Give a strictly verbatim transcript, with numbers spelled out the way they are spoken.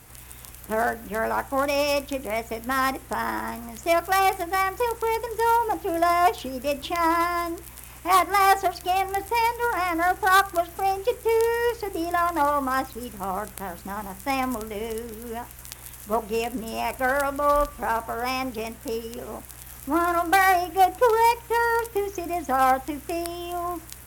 Her girl I courted, she dressed mighty fine, silk laces and silk ribbons on my true love she did shine. At last her skin was tender and her frock was fringed too, so deal on all my sweetheart, there's none of them will do. Go give me a girl both proper and genteel, one'll bury good characters, two cities are to feel.